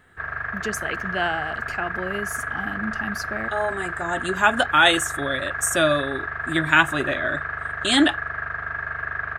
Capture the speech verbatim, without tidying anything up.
just like the cowboys on Times Square. Oh my god, you have the eyes for it, so you're halfway there. And